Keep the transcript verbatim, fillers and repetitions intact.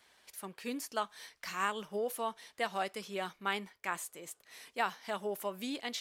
vom Künstler Karl Hofer, der heute hier mein Gast ist. Ja, Herr Hofer, wie entsteht